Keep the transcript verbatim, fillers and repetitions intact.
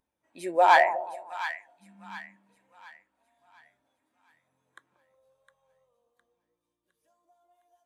ယူရတယ်